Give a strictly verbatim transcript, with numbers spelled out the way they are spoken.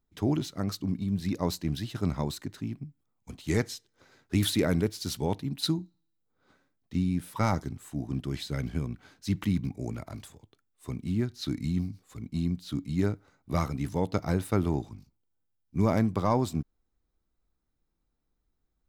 Todesangst um ihn sie aus dem sicheren Haus getrieben? Und jetzt rief sie ein letztes Wort ihm zu? Die Fragen fuhren durch sein Hirn, sie blieben ohne Antwort. Von ihr zu ihm, von ihm zu ihr waren die Worte all verloren. Nur ein Brausen